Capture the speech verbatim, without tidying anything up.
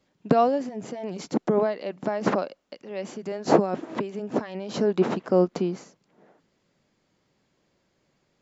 Dollars and Cents is to provide advice for residents who are facing financial difficulties